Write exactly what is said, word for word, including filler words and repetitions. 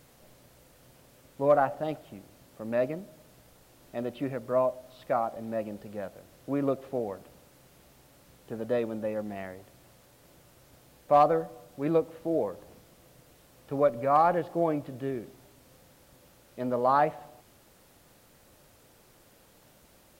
Lord, I thank you for Megan and that you have brought Scott and Megan together. We look forward to the day when they are married. Father, we look forward to what God is going to do in the life